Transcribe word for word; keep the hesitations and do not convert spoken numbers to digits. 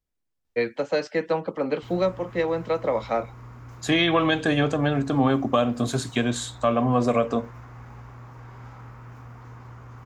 Ahorita sabes que tengo que aprender fuga porque ya voy a entrar a trabajar. Sí, igualmente, yo también ahorita me voy a ocupar, entonces si quieres, hablamos más de rato.